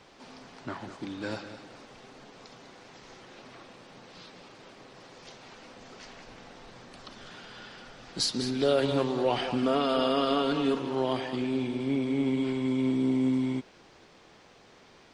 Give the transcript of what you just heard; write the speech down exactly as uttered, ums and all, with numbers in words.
نحن في الله بسم الله الرحمن الرحيم